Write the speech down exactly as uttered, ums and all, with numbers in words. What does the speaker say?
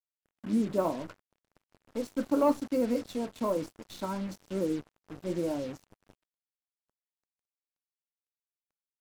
new dog. It's the philosophy of it's your choice that shines through the videos.